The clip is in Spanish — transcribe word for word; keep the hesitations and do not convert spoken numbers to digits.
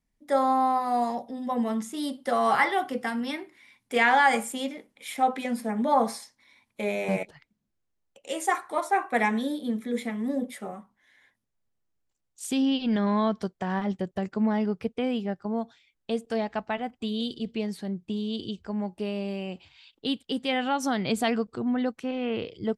un bomboncito, algo que también te haga decir yo pienso en vos. Eh, Total. Esas cosas para mí influyen mucho. Sí, no, total, total, como algo que te diga como estoy acá para ti y pienso en ti y como que, y, y tienes razón, es algo como lo que, lo